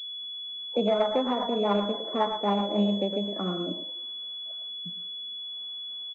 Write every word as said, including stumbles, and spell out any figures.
It also had the largest class size in the British Army.